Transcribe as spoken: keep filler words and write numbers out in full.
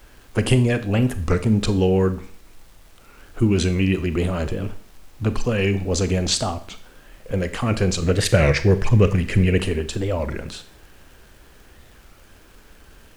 The king at length beckoned to Lord, who was immediately behind him. The play was again stopped, and the contents of the dispatch were publicly communicated to the audience.